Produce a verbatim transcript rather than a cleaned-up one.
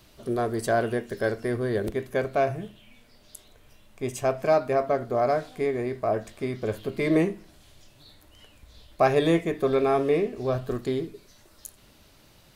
अपना विचार व्यक्त करते हुए अंकित करता है कि छात्राध्यापक द्वारा किए गई पाठ की प्रस्तुति में पहले की तुलना में वह त्रुटि